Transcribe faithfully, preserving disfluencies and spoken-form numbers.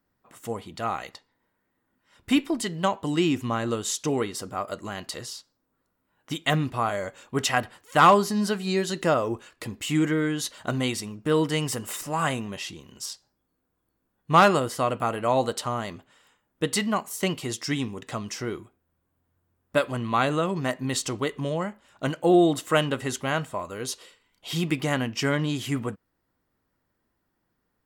before he died. People did not believe Milo's stories about Atlantis. The empire, which had thousands of years ago computers, amazing buildings, and flying machines. Milo thought about it all the time, but did not think his dream would come true. But when Milo met Mister Whitmore, an old friend of his grandfather's, he began a journey he would